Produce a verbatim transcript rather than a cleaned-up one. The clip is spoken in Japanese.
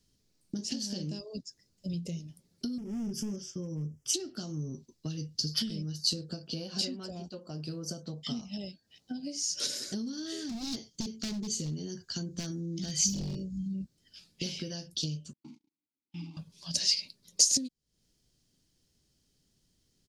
まあ、確かにサラダを作ってみたいな。うんうん、そうそう。中華も割と作ります。はい、中華系、春巻きとか餃子とか。はいはい。あ、美味しそう。まあね、鉄板ですよね。なんか簡単だし、焼くだけとか。うん、まあ確かに。包み